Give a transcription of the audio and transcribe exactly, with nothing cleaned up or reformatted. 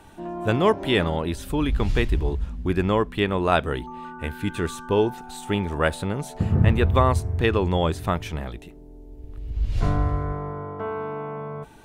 The NordPiano is fully compatible with the NordPiano library and features both string resonance and the advanced pedal noise functionality.